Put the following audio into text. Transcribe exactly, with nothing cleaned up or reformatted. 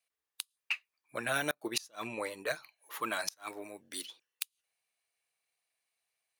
Munaana ku bisaamu mwenda ofuna nsanvu mu bbiri.